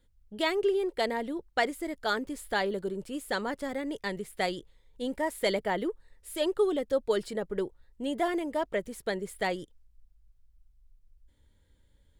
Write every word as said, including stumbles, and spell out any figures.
Ganglion కణాలు పరిసర కాంతి స్థాయిల గురించి సమాచారాన్ని అందిస్తాయి, ఇంకా శలాకలు, శంకువులతో పోల్చినప్పుడు నిదానంగా ప్రతిస్పందిస్తాయి.